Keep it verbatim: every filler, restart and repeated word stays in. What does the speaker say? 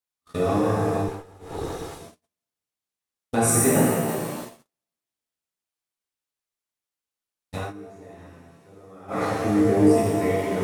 خيار. بس كده يا عم.